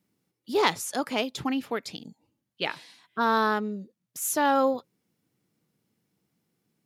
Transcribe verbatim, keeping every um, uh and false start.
Yes. Okay. twenty fourteen. Yeah. Um. So